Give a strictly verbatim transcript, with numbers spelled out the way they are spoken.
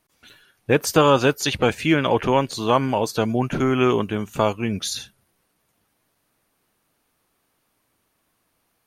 Letzterer setzt sich bei vielen Autoren zusammen aus der Mundhöhle und dem Pharynx.